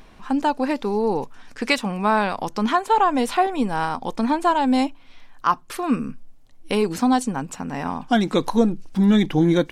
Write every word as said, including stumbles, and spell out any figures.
한다고 해도 그게 정말 어떤 한 사람의 삶이나 어떤 한 사람의 아픔에 우선하진 않잖아요. 아니, 그러니까 그건 분명히 동의가